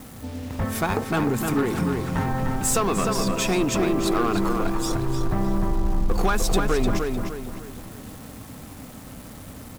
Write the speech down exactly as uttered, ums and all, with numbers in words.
Fact number three. Some of us, changelings, are on a quest. A quest to bring